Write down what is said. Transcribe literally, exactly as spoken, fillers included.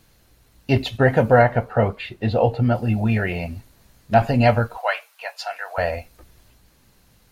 Its bric-a-brac approach is ultimately wearying; nothing ever quite gets underway.